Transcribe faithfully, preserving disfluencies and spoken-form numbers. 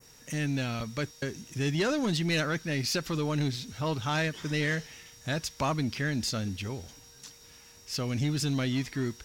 And uh, but uh, the, the other ones you may not recognize, except for the one who's held high up in the air. That's Bob and Karen's son, Joel. So when he was in my youth group,